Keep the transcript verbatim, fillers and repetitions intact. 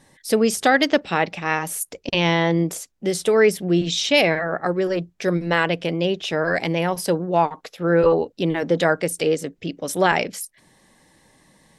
So we started the podcast, and the stories we share are really dramatic in nature, and they also walk through, you know, the darkest days of people's lives.